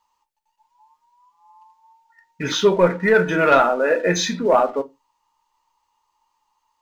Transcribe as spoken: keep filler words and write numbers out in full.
Il suo quartier generale è situato